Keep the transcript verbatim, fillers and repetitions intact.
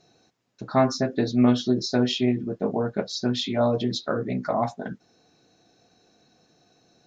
The concept is mostly associated with the work of sociologist Erving Goffman.